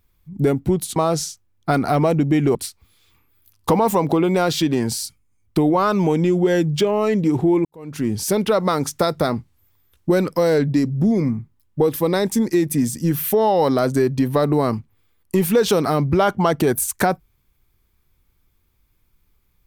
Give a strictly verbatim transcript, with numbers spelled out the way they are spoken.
Then put Mas and Ahmadu Bello. Come out from colonial shillings to one money where join the whole country. Central bank start them when oil they boom, but for nineteen eighties, it fall as they devalue am. Inflation and black market scatter.